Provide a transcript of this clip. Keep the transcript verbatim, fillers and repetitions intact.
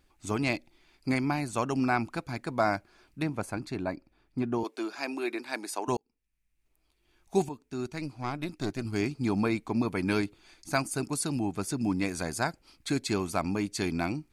Gió nhẹ, ngày mai gió Đông Nam cấp hai, cấp ba, đêm và sáng trời lạnh, nhiệt độ từ hai mươi đến hai mươi sáu độ. Khu vực từ Thanh Hóa đến Thừa Thiên Huế nhiều mây, có mưa vài nơi, sáng sớm có sương mù và sương mù nhẹ rải rác, trưa chiều giảm mây trời nắng,